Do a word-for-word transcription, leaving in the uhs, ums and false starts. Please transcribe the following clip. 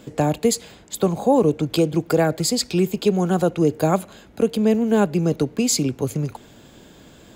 Τετάρτης, στον χώρο του κέντρου κράτησης κλήθηκε η μονάδα του ΕΚΑΒ προκειμένου να αντιμετωπίσει λιποθυμικό